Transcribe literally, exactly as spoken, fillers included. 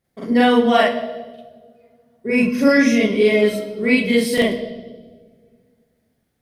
know what recursion is, redescent